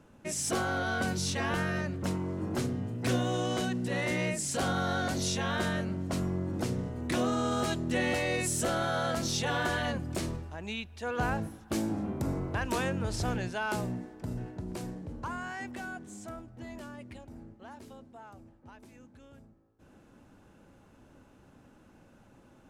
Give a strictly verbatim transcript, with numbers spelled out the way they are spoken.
Sunshine, good day, sunshine, good day, sunshine. I need to laugh, and when the sun is out, I've got something I can laugh about. I feel good.